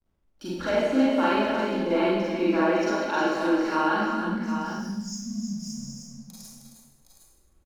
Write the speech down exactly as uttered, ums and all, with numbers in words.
Die Presse feierte die Band begeistert als Vulkan.